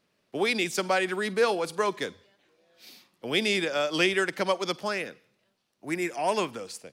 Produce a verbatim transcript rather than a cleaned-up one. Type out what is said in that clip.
But we need somebody to rebuild what's broken. And we need a leader to come up with a plan. We need all of those things.